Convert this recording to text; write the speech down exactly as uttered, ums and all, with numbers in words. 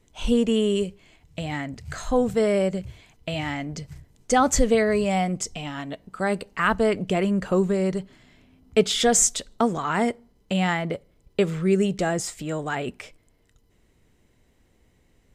Haiti and COVID and Delta variant and Greg Abbott getting COVID. It's just a lot, and it really does feel like